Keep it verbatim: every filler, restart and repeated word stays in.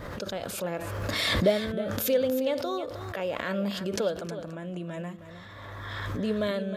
itu kayak flat dan, dan feelingnya tuh kayak aneh gitu loh teman-teman, dimana dimana